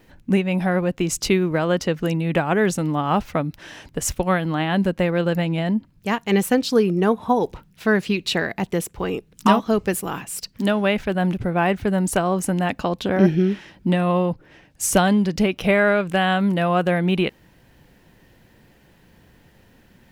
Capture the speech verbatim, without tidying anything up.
leaving her with these two relatively new daughters-in-law from this foreign land that they were living in. Yeah, and essentially no hope for a future at this point. Nope. All hope is lost. No way for them to provide for themselves in that culture. Mm-hmm. No son to take care of them. No other immediate